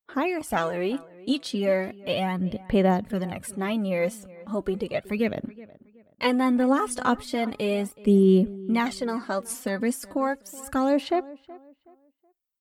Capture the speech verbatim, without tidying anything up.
higher salary each year and pay that for the next nine years, hoping to get forgiven. And then the last option is the National Health Service Corps Scholarship.